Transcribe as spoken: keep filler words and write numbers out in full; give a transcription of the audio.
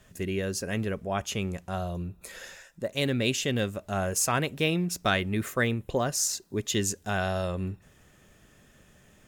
videos, and I ended up watching um, the animation of uh, Sonic games by New Frame Plus, which is um,